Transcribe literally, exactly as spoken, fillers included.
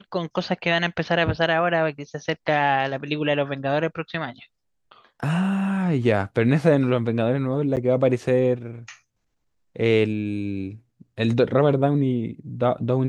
con cosas que van a empezar a pasar ahora que se acerca la película de los Vengadores el próximo año. Ah, ya. Pero en esa de los Vengadores Nuevos es la que va a aparecer el, el Do- Robert Downey, Do- Downey